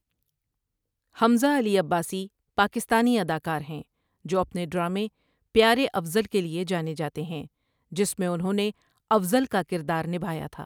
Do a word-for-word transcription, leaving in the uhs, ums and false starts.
حمزہ علی عباسی پاکستانی اداکار ہیں جو اپنے ڈرامے پیارے افضل کے لیے جانے جاتے ہیں جس میں انہوں نے افضل کا کردار نبھایا تھا۔